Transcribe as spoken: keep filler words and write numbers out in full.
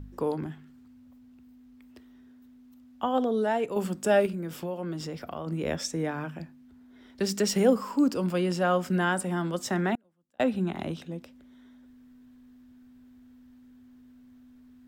komen. Allerlei overtuigingen vormen zich al in die eerste jaren. Dus het is heel goed om van jezelf na te gaan, wat zijn mijn overtuigingen eigenlijk?